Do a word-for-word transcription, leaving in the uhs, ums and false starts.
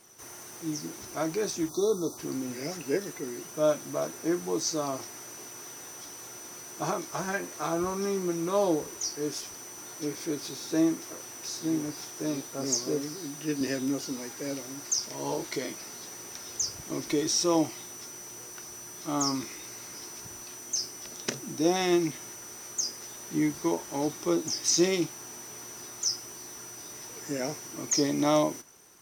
You, I guess you gave it to me. Yeah, I gave it to you. But but it was. Uh, I I I don't even know if if it's the same same thing. No, it didn't have nothing like that on it. Oh, okay. Okay, so. Um. Then you go open. See. Yeah. Okay, now.